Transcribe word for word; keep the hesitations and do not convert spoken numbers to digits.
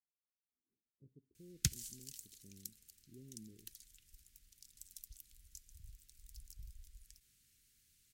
As a poet and marketer, Yarmouth